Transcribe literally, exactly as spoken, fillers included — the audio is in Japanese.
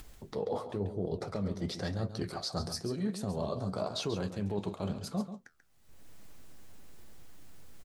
と両方を高めていきたいなっていう感じなんですけど、ゆうきさんはなんか将来展望とかあるんですか？